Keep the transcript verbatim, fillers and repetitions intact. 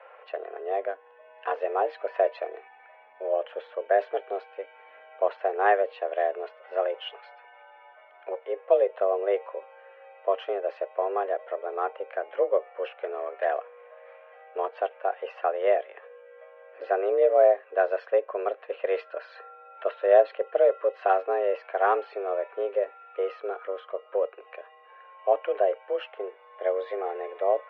na njega, a zemaljsko sećanje u odsustvu besmrtnosti postaje najveća vrednost za ličnost. U Ipolitovom liku počinje da se pomalja problematika drugog Puškinovog dela, Mozarta i Salijerija. Zanimljivo je da za sliku Mrtvi Hristos Dostojevski prvi put saznaje iz Karamzinove knjige Pisma ruskog putnika. Otuda i Puškin preuzima anegdotu